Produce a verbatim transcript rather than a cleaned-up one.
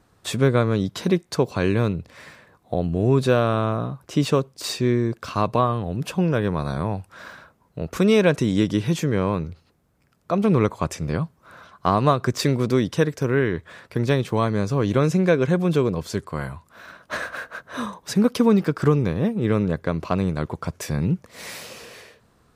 집에 가면 이 캐릭터 관련 어, 모자, 티셔츠, 가방 엄청나게 많아요. 어, 푸니엘한테 이 얘기 해주면 깜짝 놀랄 것 같은데요? 아마 그 친구도 이 캐릭터를 굉장히 좋아하면서 이런 생각을 해본 적은 없을 거예요. 생각해보니까 그렇네? 이런 약간 반응이 날 것 같은.